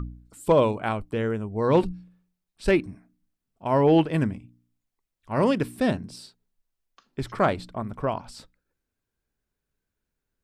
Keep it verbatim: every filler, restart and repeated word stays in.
foe out there in the world, Satan, our old enemy. Our only defense is Christ on the cross.